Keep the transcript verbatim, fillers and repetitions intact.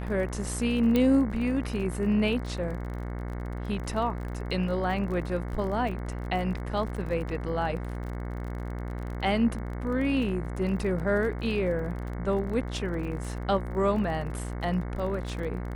her to see new beauties in nature. He talked in the language of polite and cultivated life, and breathed into her ear the witcheries of romance and poetry.